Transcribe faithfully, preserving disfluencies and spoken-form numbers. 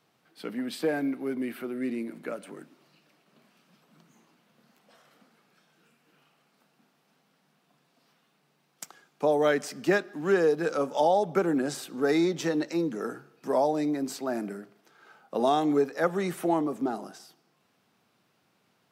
So if you would stand with me for the reading of God's word. Paul writes, "Get rid of all bitterness, rage, and anger, brawling and slander, along with every form of malice.